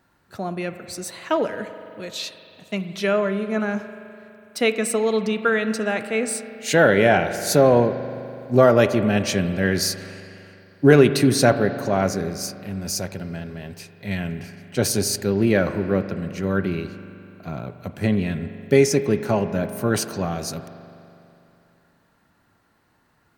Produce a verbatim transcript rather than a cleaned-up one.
Columbia versus Heller, which I think, Joe, are you going to take us a little deeper into that case? Sure, yeah. So, Laura, like you mentioned, there's really two separate clauses in the Second Amendment, and Justice Scalia, who wrote the majority uh, opinion, basically called that first clause a